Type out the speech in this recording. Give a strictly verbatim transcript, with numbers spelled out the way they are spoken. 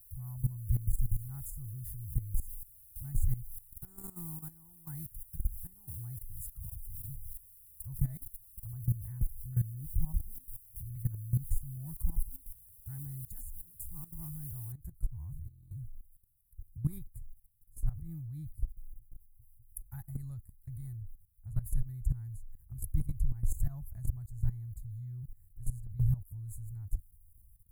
problem-based. It is not solution-based. When I say, oh, I don't like, I don't like this coffee. Okay, am I going to ask for a new coffee? Am I going to make some more coffee? Or am I just going to talk about how I don't like the coffee? Weak. Stop being weak. I, hey, look, again, as I've said many times, I'm speaking to myself as much as I am to you. This is to be helpful. This is not to